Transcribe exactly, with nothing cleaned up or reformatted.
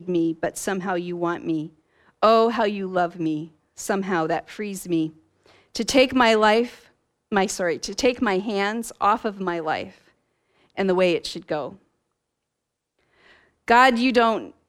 me, but somehow you want me. Oh, how you love me. Somehow that frees me. To take my life, my sorry, to take my hands off of my life and the way it should go. God, you don't